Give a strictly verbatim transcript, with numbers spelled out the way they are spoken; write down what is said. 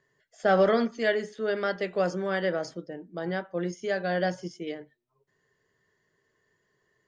Zaborrontziari su emateko asmoa ere bazuten, baina poliziak galarazi zien.